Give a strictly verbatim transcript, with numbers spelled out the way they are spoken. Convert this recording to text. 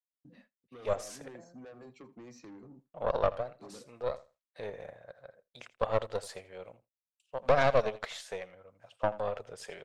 Nasıl Yaz. abi? Mevsimlerden en çok neyi seviyorsun? Valla ben Ya da aslında eee ilkbaharı da seviyorum. Son- Ben arada bir kış sevmiyorum ya. Sonbaharı da seviyorum.